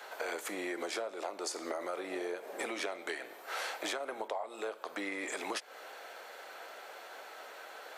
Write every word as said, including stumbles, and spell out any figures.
في مجال الهندسة المعمارية له جانبين، جانب متعلق بالمش